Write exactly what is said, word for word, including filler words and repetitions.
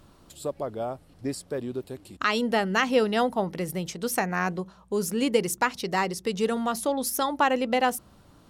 precisa pagar desse período até aqui. Ainda na reunião com o presidente do Senado, os líderes partidários pediram uma solução para a liberação